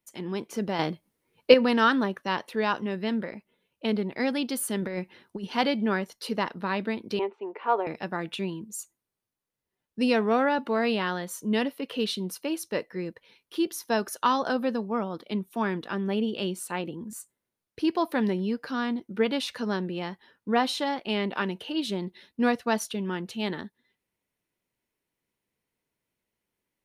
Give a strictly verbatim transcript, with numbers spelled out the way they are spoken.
and went to bed. It went on like that throughout November, and in early December, we headed north to that vibrant dancing color of our dreams. The Aurora Borealis Notifications Facebook group keeps folks all over the world informed on Lady A sightings. People from the Yukon, British Columbia, Russia, and, on occasion, northwestern Montana